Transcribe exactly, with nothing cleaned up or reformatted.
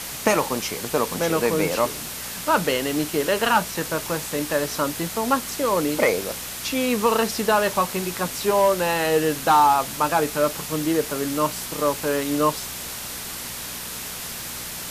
Te lo concedo, te lo concedo, lo è concedo. vero. Va bene Michele, grazie per queste interessanti informazioni. Prego. Ci vorresti dare qualche indicazione da magari per approfondire per il nostro per i nostri